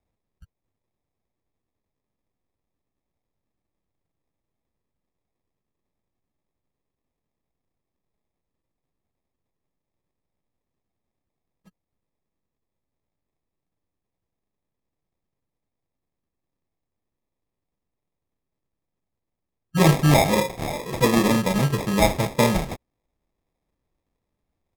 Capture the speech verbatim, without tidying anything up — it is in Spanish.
No, no, es evidente, ¿no? Que si vas a zona